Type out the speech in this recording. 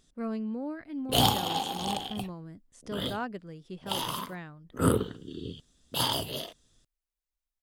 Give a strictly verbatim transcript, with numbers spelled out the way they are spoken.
Growing more and more jealous moment by moment, still doggedly he held his ground.